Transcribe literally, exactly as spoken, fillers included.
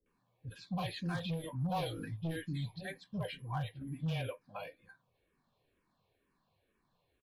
The space station got violently due to the intense pressure wave from the airlock failure.